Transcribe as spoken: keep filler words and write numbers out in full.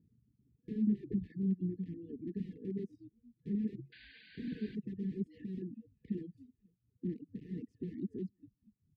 experiences